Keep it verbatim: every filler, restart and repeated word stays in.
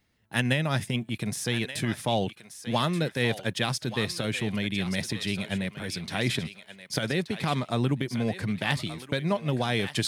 And then I think you can see it twofold. One, that they've adjusted their social media messaging and their presentation. So they've become a little bit more combative, but not in a way of just